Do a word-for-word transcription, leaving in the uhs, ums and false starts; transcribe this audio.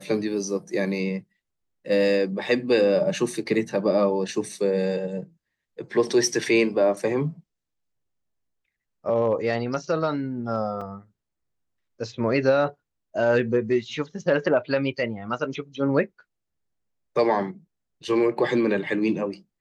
الافلام دي بالظبط يعني. أه بحب اشوف فكرتها بقى، واشوف أه البلوت تويست فين بقى، فاهم؟ اه يعني مثلا آه، اسمه ايه ده؟ آه، ب- ب- شفت سلاسل افلام ايه تانية؟ يعني مثلا شفت جون ويك. طبعا. جون ويك واحد من الحلوين قوي.